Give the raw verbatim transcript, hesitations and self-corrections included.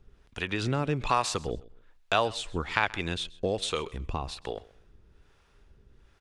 But it is not impossible, else were happiness also impossible.